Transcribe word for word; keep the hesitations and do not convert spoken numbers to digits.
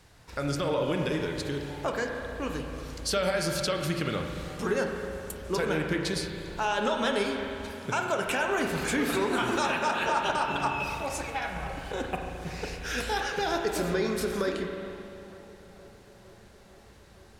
And there's not a lot of wind either, it's good. Okay, lovely. So how's the photography coming on? Brilliant. Taking any pictures? Uh, not many. I've got a camera if I'm truthful. What's a camera? It's a means of making